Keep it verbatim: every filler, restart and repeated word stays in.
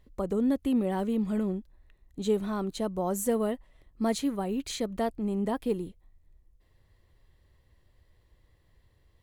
पदोन्नती मिळावी म्हणून जेव्हा आमच्या बॉसजवळ माझी वाईट शब्दांत निंदा केली.